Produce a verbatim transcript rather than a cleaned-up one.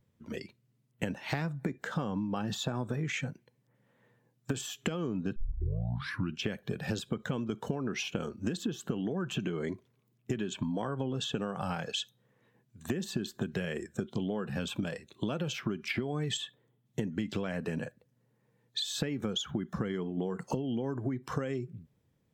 me and have become my salvation. The stone that rejected has become the cornerstone. This is the Lord's doing. It is marvelous in our eyes. This is the day that the Lord has made. Let us rejoice and be glad in it. Save us, we pray, O Lord. O Lord, we pray,